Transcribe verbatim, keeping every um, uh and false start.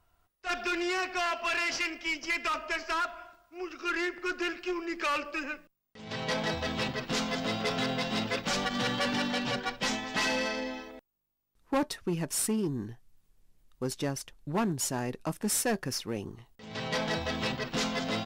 तो दुनिया का ऑपरेशन कीजिए डॉक्टर साहब, मुझ गरीब का दिल क्यों निकालते हैं? What we have seen was just one side of the circus ring.